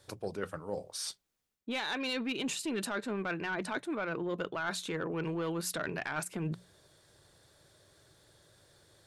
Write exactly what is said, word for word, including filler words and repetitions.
multiple different roles. Yeah, I mean, it'd be interesting to talk to him about it now. I talked to him about it a little bit last year when Will was starting to ask him